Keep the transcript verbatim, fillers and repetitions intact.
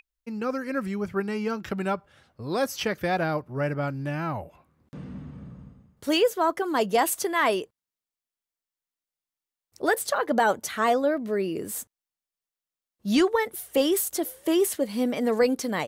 Another interview with Renee Young coming up. Let's check that out right about now. Please welcome my guest tonight. Let's talk about Tyler Breeze. You went face to face with him in the ring tonight.